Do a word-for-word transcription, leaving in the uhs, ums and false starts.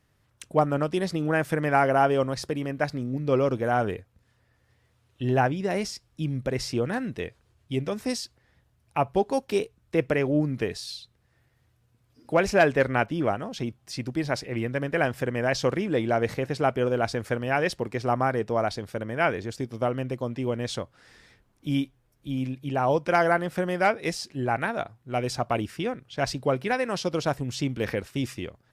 cuando no tienes ninguna enfermedad grave o no experimentas ningún dolor grave, la vida es impresionante. Y entonces, a poco que te preguntes cuál es la alternativa, ¿no? Si, si tú piensas, evidentemente la enfermedad es horrible y la vejez es la peor de las enfermedades porque es la madre de todas las enfermedades. Yo estoy totalmente contigo en eso. Y, y, y la otra gran enfermedad es la nada, la desaparición. O sea, si cualquiera de nosotros hace un simple ejercicio